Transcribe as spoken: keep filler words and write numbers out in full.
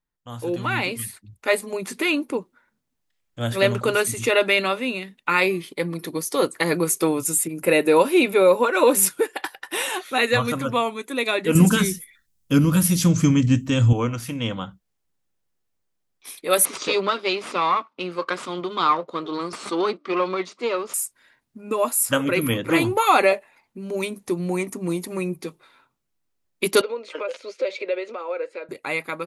Nossa, eu Ou tenho muito medo. mais. Faz muito tempo. Eu acho Eu que eu não lembro quando eu assisti, consigo. eu era bem novinha. Ai, é muito gostoso. É gostoso, assim, credo. É horrível, é horroroso. Mas é Nossa, muito mas bom, muito legal de eu nunca, assistir. assi- eu nunca assisti um filme de terror no cinema. Eu assisti uma vez só, Invocação do Mal, quando lançou, e pelo amor de Deus. Nossa, Dá pra muito ir, pra ir medo. embora. Muito, muito, muito, muito. E todo mundo, tipo, assusta, acho que da mesma hora, sabe? Aí acaba